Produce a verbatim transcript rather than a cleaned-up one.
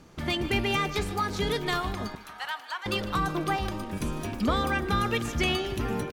Think, baby, I just want you to know that I'm loving you all the ways, more and more each day.